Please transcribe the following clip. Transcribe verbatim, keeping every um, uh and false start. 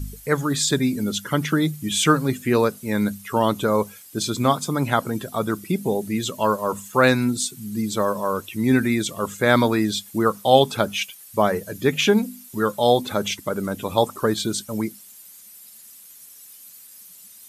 every city in this country. You certainly feel it in Toronto. This is not something happening to other people. These are our friends. These are our communities, our families. We are all touched by addiction. We are all touched by the mental health crisis, and we